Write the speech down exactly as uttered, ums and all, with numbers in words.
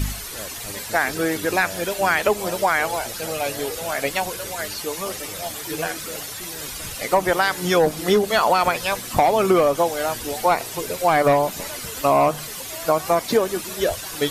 Cả người Việt Nam, người nước ngoài, đông người nước ngoài không ạ? Xem là nhiều nước ngoài đánh nhau với nước ngoài sướng hơn đánh nhau với Việt Nam. Cái con Việt Nam nhiều mưu mẹo ma mạnh nhá, khó mà lừa con Việt Nam xuống các bạn. Hội nước ngoài nó nó nó nó chưa có nhiều kinh nghiệm. Mình